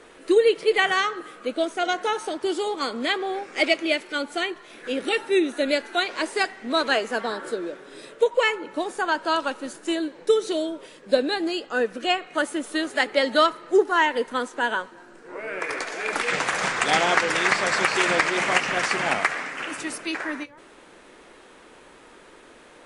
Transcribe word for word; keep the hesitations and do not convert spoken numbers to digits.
Tous les cris d'alarme, les conservateurs sont toujours en amour avec les F trente-cinq et refusent de mettre fin à cette mauvaise aventure. Pourquoi les conservateurs refusent-ils toujours de mener un vrai processus d'appel d'offres ouvert et transparent? Mister Speaker, the